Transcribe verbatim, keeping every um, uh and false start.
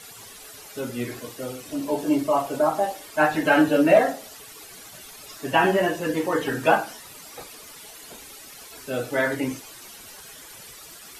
So beautiful. So some opening thoughts about that. That's your danjan there. The danjan, as I said before, it's your gut. So it's where everything's